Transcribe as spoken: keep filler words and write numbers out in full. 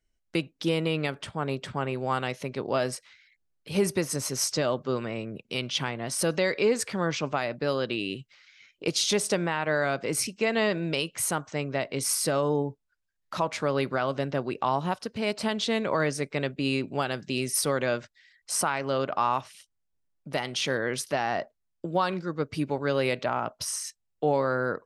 beginning of twenty twenty-one, I think it was, his business is still booming in China. So there is commercial viability. It's just a matter of, is he going to make something that is so culturally relevant that we all have to pay attention? Or is it going to be one of these sort of siloed off ventures that one group of people really adopts, or